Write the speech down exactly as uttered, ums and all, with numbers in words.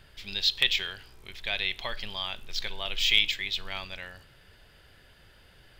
from this picture, we've got a parking lot that's got a lot of shade trees around that are